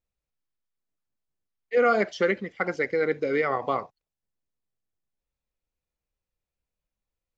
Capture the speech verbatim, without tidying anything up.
ايه رأيك تشاركني في حاجة زي كده نبدأ بيها مع بعض؟